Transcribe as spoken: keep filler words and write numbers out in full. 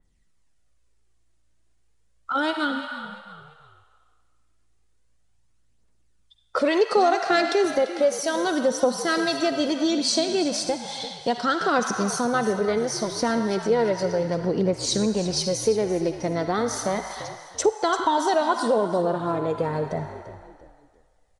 Aynen. Kronik olarak herkes depresyonda, bir de sosyal medya dili diye bir şey gelişti. Ya kanka, artık insanlar birbirlerini sosyal medya aracılığıyla, bu iletişimin gelişmesiyle birlikte nedense çok daha fazla rahat zorbaları hale geldi.